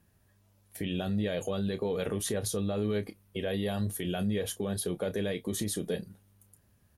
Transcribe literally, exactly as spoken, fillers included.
Finlandia hegoaldeko errusiar soldaduek irailean Finlandia eskuan zeukatela ikusi zuten.